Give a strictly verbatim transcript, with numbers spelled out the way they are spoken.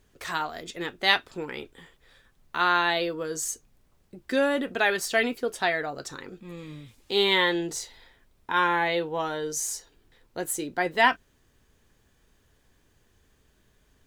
college. And at that point, I was good, but I was starting to feel tired all the time. Mm. And I was, let's see, by that